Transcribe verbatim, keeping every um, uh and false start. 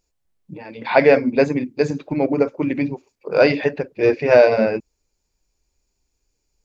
يعني حاجة لازم لازم تكون موجودة في كل بيت وفي أي حتة فيها